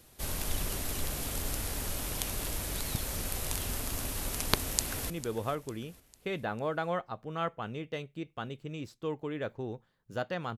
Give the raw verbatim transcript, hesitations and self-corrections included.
ব্যৱহাৰ কৰি সেই ডাঙৰ ডাঙৰ আপোনাৰ পানীৰ টেংকিত পানীখিনি ষ্ট'ৰ কৰি ৰাখোঁ যাতে